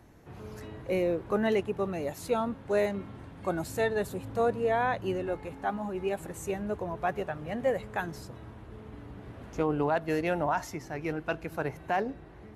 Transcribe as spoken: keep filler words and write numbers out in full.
Eh, con el equipo de mediación pueden conocer de su historia y de lo que estamos hoy día ofreciendo como patio también de descanso. Que es un lugar, yo diría, un oasis aquí en el Parque Forestal,